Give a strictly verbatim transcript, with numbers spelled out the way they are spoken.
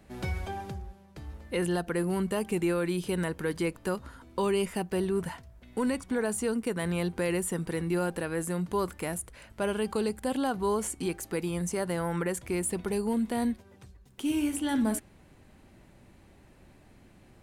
Es la pregunta que dio origen al proyecto Oreja Peluda, una exploración que Daniel Pérez emprendió a través de un podcast para recolectar la voz y experiencia de hombres que se preguntan ¿qué es la masculinidad?